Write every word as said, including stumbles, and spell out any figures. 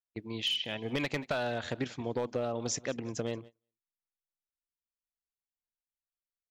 يبنيش يعني، بما انك انت خبير في الموضوع ده وماسك ابل من زمان.